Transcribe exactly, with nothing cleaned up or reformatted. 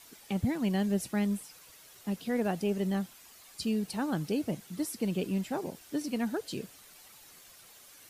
And apparently none of his friends uh, cared about David enough to tell him, David, this is going to get you in trouble. This is going to hurt you.